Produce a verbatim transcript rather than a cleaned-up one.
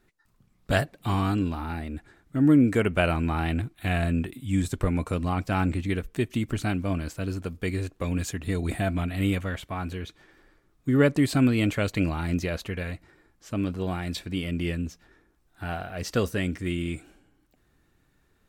Bet Online. Remember when you go to Bet Online and use the promo code LOCKEDON because you get a fifty percent bonus. That is the biggest bonus or deal we have on any of our sponsors. We read through some of the interesting lines yesterday, some of the lines for the Indians. Uh, I still think the